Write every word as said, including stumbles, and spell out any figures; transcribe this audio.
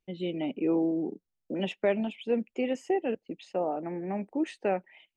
Imagina, eu nas pernas, por exemplo, tiro a cera, tipo, sei lá, não, não me custa.